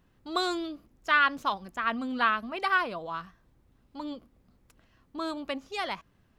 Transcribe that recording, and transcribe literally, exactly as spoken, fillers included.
มึงจานสองจานมึงล้างไม่ได้เหรอวะมึงมือมึงเป็นเหี้ยแหละ